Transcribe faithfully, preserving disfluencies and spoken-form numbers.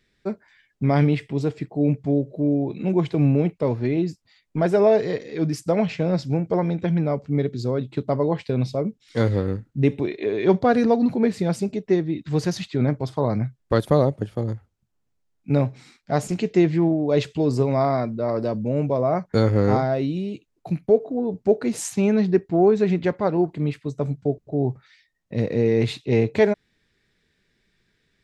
mas minha esposa ficou um pouco, não gostou muito, talvez, mas ela, é, eu disse, dá uma chance, vamos pelo menos terminar o primeiro episódio, que eu tava gostando, sabe? Aham. Depois, eu eu parei logo no comecinho, assim que teve, você assistiu, né? Posso falar, né? Pode falar, pode falar. Não, assim que teve o- a explosão lá da, da bomba lá, Aham. aí com pouco, poucas cenas depois a gente já parou, porque minha esposa estava um pouco é, é, é, querendo